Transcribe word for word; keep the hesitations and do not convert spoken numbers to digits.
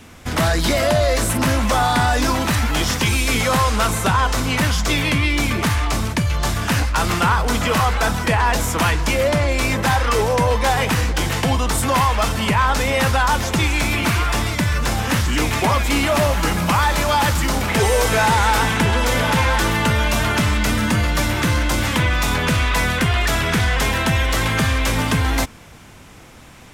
Твоей смываю, не жди ее назад, не жди. Она уйдет опять своей дорогой, и будут снова пьяные дожди. Любовь ее вымаливать у Бога.